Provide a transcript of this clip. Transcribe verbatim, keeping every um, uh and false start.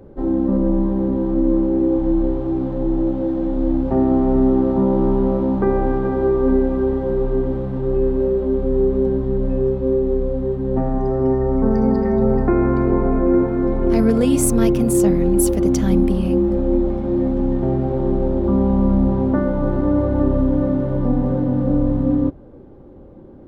I release my concerns for the time being.